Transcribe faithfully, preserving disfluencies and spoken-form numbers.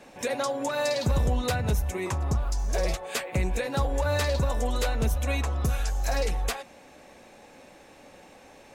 Entrena way, va rolar na street. Ey, entrena way, va rolar na street. Ey.